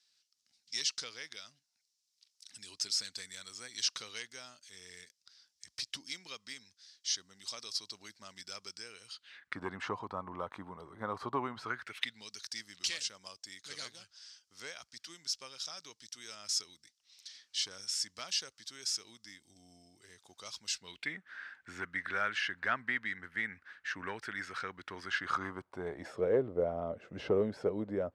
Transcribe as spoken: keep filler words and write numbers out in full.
יש כרגע, אני רוצה לסיים את העניין הזה, יש כרגע אה, פיתויים רבים שבמיוחד ארצות הברית מעמידה בדרך, כדי למשוך אותנו לכיוון הזה. כן, ארצות הברית משחק תפקיד מאוד אקטיבי במה כן, שאמרתי כרגע, לגמרי. והפיתוי מספר אחד הוא הפיתוי הסעודי. שהסיבה שהפיתוי הסעודי הוא אה, כל כך משמעותי, זה בגלל שגם ביבי מבין שהוא לא רוצה להיזכר בתור זה שהחריב את אה, ישראל, והשלום עם סעודיה